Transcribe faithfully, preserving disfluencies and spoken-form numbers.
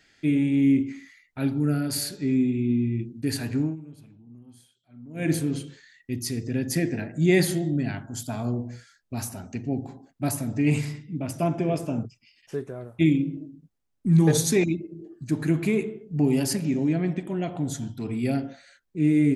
eh, algunos eh, desayunos, algunos almuerzos, etcétera, etcétera. Y eso me ha costado bastante poco, bastante, bastante, bastante. Sí, claro. Y no Pero, sé, yo creo que voy a seguir obviamente con la consultoría